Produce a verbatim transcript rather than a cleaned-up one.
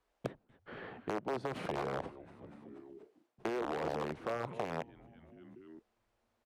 It was a fail. It was a fucking